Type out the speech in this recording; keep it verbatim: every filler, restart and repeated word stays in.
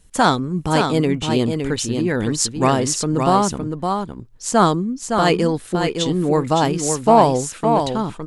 Some, by Some energy by and energy perseverance, and perseverance rise from the rise bottom. From the bottom. Some, Some, by ill fortune, by ill fortune or vice, or fall, fall from the top. From